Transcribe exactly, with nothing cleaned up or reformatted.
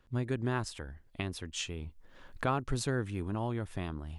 "My good master," answered she, "God preserve you and all your family.